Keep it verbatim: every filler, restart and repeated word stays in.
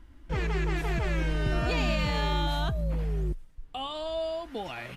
Yeah! Oh boy.